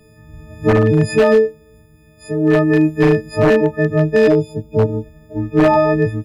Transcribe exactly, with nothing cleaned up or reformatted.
Seguramente es algo que plantea el sector cultural.